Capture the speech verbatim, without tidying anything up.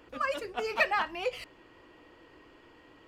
ไม่ถึงดีขนาดนี้